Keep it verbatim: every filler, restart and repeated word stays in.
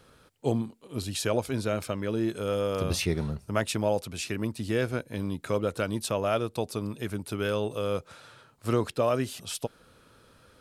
om zichzelf en zijn familie uh, te beschermen. De maximale te bescherming te geven. En ik hoop dat dat niet zal leiden tot een eventueel uh, vroegtijdig stop.